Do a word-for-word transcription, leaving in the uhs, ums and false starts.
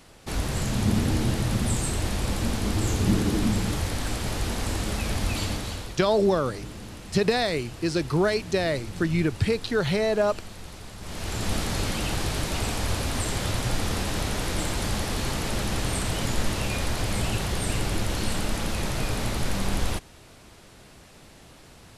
Don't worry. Today is a great day for you to pick your head up